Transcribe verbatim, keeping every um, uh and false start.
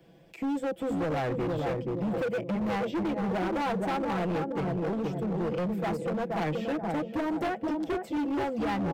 iki yüz otuz dolar verecek. Ülkede enerji ve gıdada artan maliyetlerin oluşturduğu enflasyona karşı toplamda iki trilyon yen